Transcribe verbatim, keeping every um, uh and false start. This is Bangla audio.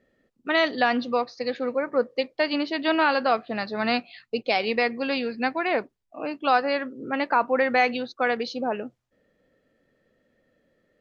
মানে লাঞ্চ বক্স থেকে শুরু করে প্রত্যেকটা জিনিসের জন্য আলাদা অপশন আছে, মানে ওই ক্যারি ব্যাগ গুলো ইউজ না করে ওই ক্লথের মানে কাপড়ের ব্যাগ ইউজ করা বেশি ভালো।